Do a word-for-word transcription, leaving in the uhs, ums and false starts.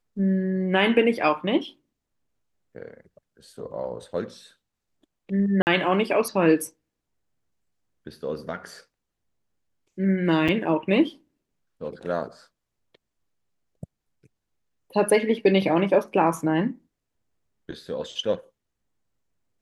Nein, bin ich auch nicht. Okay. Bist du aus Holz? Nein, auch nicht aus Holz. Bist du aus Wachs? Nein, auch nicht. Bist du aus Glas? Tatsächlich bin ich auch nicht aus Glas, nein. Bist du aus Stoff?